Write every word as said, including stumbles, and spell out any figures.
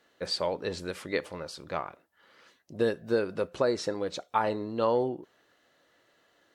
Assault is the forgetfulness of God. The, the, the place in which I know